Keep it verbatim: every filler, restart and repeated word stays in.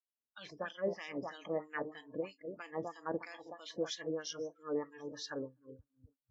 Els darrers anys del regnat d'Enric van demarcar-se pels seus seriosos problemes de salut.